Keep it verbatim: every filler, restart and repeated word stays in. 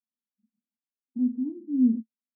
Претензії